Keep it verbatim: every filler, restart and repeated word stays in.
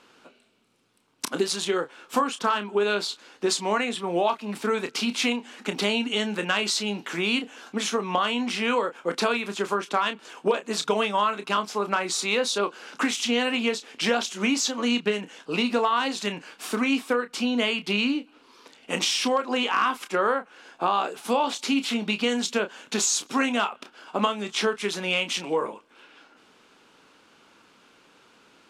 this is your first time with us this morning as we've been walking through the teaching contained in the Nicene Creed, let me just remind you or, or tell you if it's your first time what is going on at the Council of Nicaea. So Christianity has just recently been legalized in three thirteen A D, and shortly after, uh, false teaching begins to, to spring up among the churches in the ancient world.